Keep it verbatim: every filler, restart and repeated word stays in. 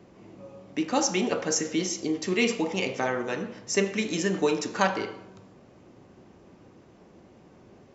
Because being a pacifist in today's working environment simply isn't going to cut it.